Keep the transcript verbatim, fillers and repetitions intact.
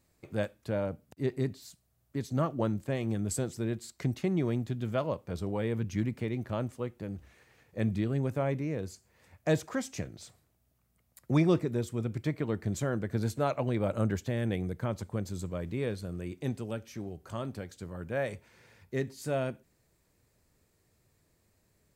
that uh, it, it's it's not one thing in the sense that it's continuing to develop as a way of adjudicating conflict and and dealing with ideas. As Christians, we look at this with a particular concern because it's not only about understanding the consequences of ideas and the intellectual context of our day. It's uh,